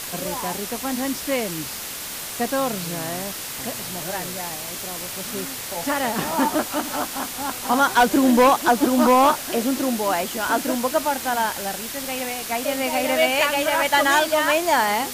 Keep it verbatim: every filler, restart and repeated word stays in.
Rita, Rita, quants anys tens? catorze, eh? És molt gran ja, eh? Trobo que sí. Sara! Home, el trombó, el trombó, és un trombó, eh, això. El trombó que porta la, la Rita és gairebé, gairebé, gairebé, gairebé tan alt com ella, eh?